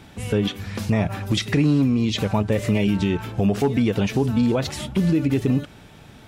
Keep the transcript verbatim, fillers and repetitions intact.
né, os crimes que acontecem aí de homofobia, transfobia. Eu acho que isso tudo deveria ser muito